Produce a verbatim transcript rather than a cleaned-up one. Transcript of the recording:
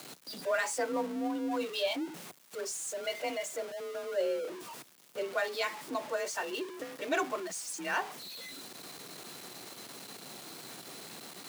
y por hacerlo muy, muy bien, pues se mete en este mundo de, del cual ya no puede salir, primero por necesidad,